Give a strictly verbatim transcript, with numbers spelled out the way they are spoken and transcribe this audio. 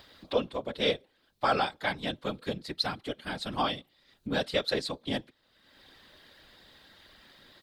ต้นทั่วประเทศภาระการเรียนเพิ่มขึ้น สิบสามจุดห้า ส่วนร้อยเมื่อเทียบใส่ศกเรียน